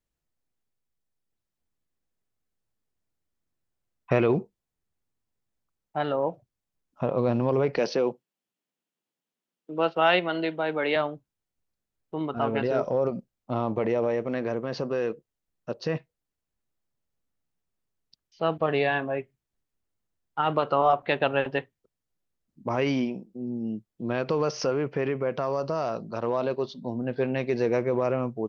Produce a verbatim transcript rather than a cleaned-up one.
Hello. Hello. Hello अनमोल भाई, कैसे हो? बस भाई मनदीप भाई बढ़िया हूँ। तुम हाँ बताओ कैसे बढ़िया। हो। और हाँ बढ़िया भाई, अपने घर में सब अच्छे? सब बढ़िया है भाई। आप बताओ आप क्या कर रहे थे। भाई हम्म, मैं तो बस अभी फिर ही बैठा हुआ था। घर वाले कुछ घूमने फिरने की जगह के बारे में पूछ